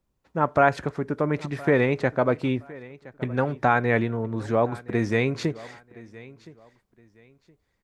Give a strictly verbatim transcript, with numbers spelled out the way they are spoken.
Na prática foi totalmente diferente, acaba que ele não tá, né, ali no- nos jogos presente.